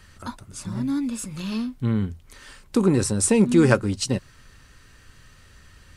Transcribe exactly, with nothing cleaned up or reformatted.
あったんですね。そうなんですね、うん、特にですねせんきゅうひゃくいちねん、